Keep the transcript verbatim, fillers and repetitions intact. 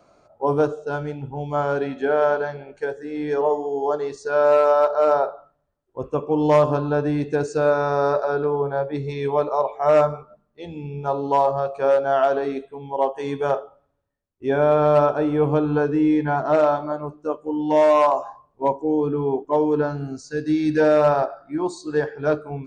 وبث منهما رجالا كثيرا ونساء واتقوا الله الذي تساءلون به والأرحام إن الله كان عليكم رقيبا يا أيها الذين آمنوا اتقوا الله وقولوا قولا سديدا يصلح لكم